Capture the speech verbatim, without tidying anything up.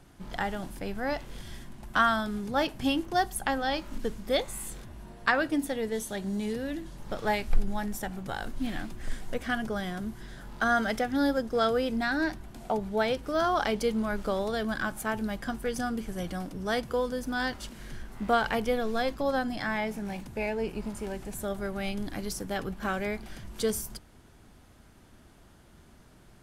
I don't favor it. Um, light pink lips I like, but this, I would consider this like nude, but like one step above, you know. They're kind of glam. Um, I definitely look glowy, not a white glow. I did more gold. I went outside of my comfort zone because I don't like gold as much. But I did a light gold on the eyes and like barely, you can see like the silver wing. I just did that with powder. Just